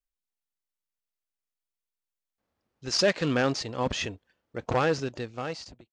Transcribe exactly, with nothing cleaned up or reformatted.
The second mounting option requires the device to be